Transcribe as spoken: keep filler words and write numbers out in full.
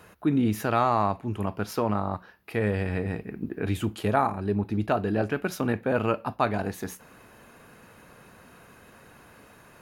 Quindi sarà appunto una persona che risucchierà l'emotività delle altre persone per appagare se